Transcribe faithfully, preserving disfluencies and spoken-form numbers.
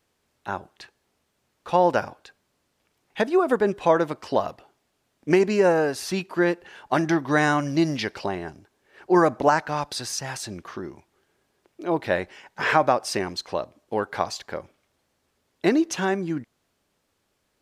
out. Called out. Have you ever been part of a club? Maybe a secret underground ninja clan or a Black Ops assassin crew. Okay, how about Sam's Club or Costco? Anytime you